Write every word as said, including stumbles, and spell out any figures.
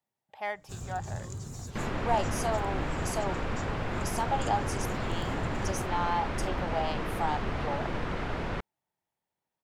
compared to your hurts. Right. So, so somebody else's pain does not take away from your